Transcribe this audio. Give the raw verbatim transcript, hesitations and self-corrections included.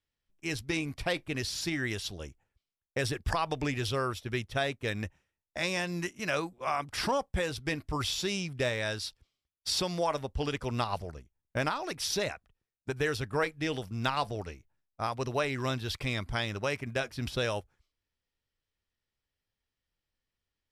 is being taken as seriously as it probably deserves to be taken. And, you know, um, Trump has been perceived as somewhat of a political novelty. And I'll accept that there's a great deal of novelty uh, with the way he runs his campaign, the way he conducts himself.